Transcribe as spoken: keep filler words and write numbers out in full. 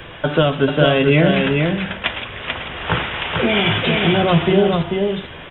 That's off the side here. Yeah, get the metal off the other.